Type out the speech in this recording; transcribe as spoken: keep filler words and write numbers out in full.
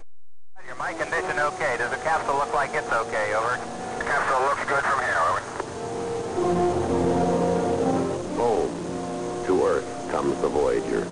Your mic condition okay. Does the capsule look like it's okay? Over. The capsule looks good from here. Over. Boom. To Earth comes the Voyager.